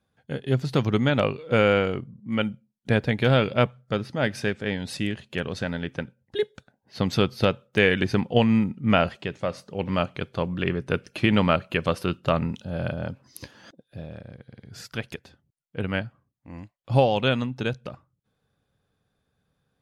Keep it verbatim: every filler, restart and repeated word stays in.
Jag förstår vad du menar. Men det jag tänker här, Apples MagSafe är ju en cirkel och sen en liten blipp. Som så, så att det är liksom on-märket, fast on-märket har blivit ett kvinnomärke fast utan eh, eh, strecket. Är du med? Mm. Har den inte detta?